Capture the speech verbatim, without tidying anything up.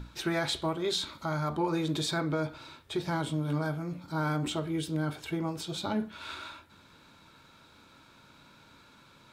three S bodies. Uh, I bought these in December two thousand eleven, um, so I've used them now for three months or so.